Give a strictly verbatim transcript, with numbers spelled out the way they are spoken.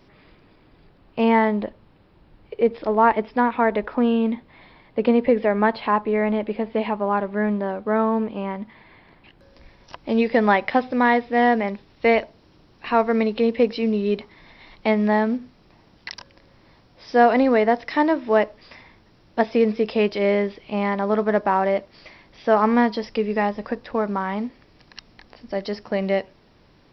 and it's a lot. It's not hard to clean. The guinea pigs are much happier in it because they have a lot of room to roam, and and you can like customize them and fit however many guinea pigs you need in them. So anyway, that's kind of what a C N C cage is and a little bit about it. So I'm going to just give you guys a quick tour of mine since I just cleaned it.